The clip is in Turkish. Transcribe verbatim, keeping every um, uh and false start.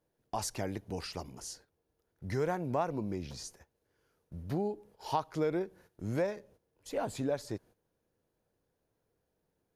askerlik borçlanması. Gören var mı mecliste? Bu hakları ve siyasiler seçiyor.